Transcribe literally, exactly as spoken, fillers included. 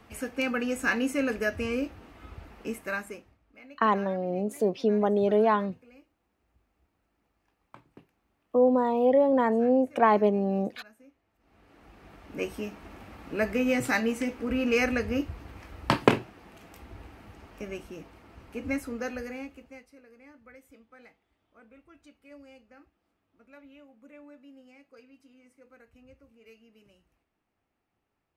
देख सकते हैं बड़ी आसानी से लग जाते हैं ये इस तरह से। मैंने อ่านหนังสือพิมพ์วันนี้หรือยังรู้ไหมเรื่องนั้นกลายเป็น देखिए लग गई है आसानी से, पूरी लेयर लग गई। ये देखिए कितने सुंदर लग रहे हैं, कितने अच्छे लग रहे हैं और बड़े सिंपल है और बिल्कुल चिपके हुए हैं एकदम, मतलब ये उभरे हुए भी नहीं है, कोई भी चीज़ इसके ऊपर रखेंगे तो गिरेगी भी नहीं।